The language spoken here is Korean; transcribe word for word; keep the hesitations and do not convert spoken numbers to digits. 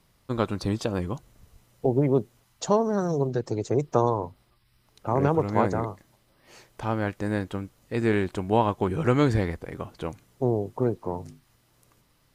뭔가 좀 재밌지 않아 이거? 어, 그 이거 처음에 하는 건데 되게 재밌다. 다음에 그래 한 번 더 그러면 하자. 다음에 할 때는 좀 애들 좀 모아갖고 여러 명이서 해야겠다 이거 좀. 어, 그러니까.